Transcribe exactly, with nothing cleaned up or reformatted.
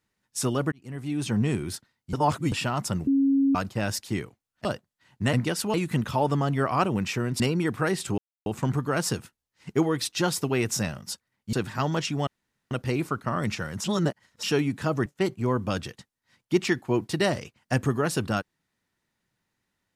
Celebrity interviews or news, you'll get shots on Podcast Q. But, and guess what? You can call them on your auto insurance. Name Your Price tool from Progressive. It works just the way it sounds. You have how much you want to pay for car insurance, and that show you covered fit your budget. Get your quote today at progressive dot com.